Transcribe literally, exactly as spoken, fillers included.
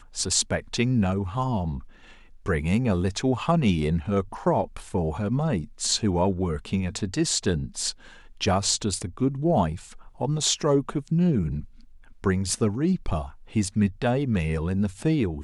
suspecting no harm, bringing a little honey in her crop for her mates who are working at a distance, just as the good wife, on the stroke of noon, brings the reaper his midday meal in the field.